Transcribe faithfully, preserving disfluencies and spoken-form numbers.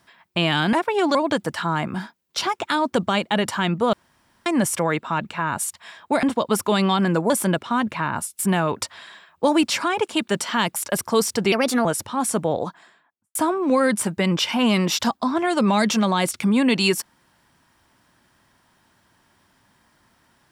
And whenever you learned at the time, check out the Bite at a Time book, Find the Story podcast, where and what was going on in the world. Listen to podcasts. Note, while we try to keep the text as close to the original as possible, some words have been changed to honor the marginalized communities